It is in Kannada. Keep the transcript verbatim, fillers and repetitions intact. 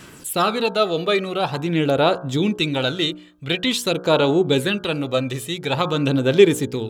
ಸಾವಿರದ ಒಂಬೈನೂರ ಹದಿನೇಳರ ಜೂನ್ ತಿಂಗಳಲ್ಲಿ ಬ್ರಿಟಿಷ್ ಸರ್ಕಾರವು ಬೆಸೆಂಟ್ರನ್ನು ಬಂಧಿಸಿ ಗೃಹಬಂಧನದಲ್ಲಿರಿಸಿತು.